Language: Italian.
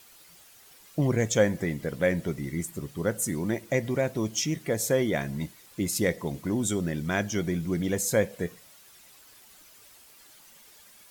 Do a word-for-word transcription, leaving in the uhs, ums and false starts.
Un recente intervento di ristrutturazione è durato circa sei anni e si è concluso nel maggio del duemilasette.